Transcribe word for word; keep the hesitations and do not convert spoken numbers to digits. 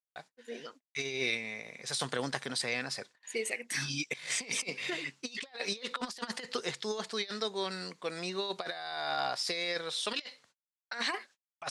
Sí, no. Eh, esas son preguntas que no se deben hacer. Sí, exacto. Y, y claro, y él, ¿cómo se llama? Este estuvo estudiando con, conmigo para ser sommelier. Ajá.